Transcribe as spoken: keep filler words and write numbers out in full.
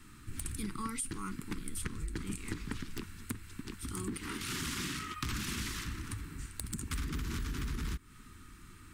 And our spawn point is right there. So, okay.